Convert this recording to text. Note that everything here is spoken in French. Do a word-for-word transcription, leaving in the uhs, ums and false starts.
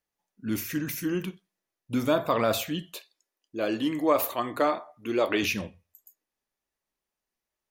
Le fulfulde devint par la suite la lingua franca de la région.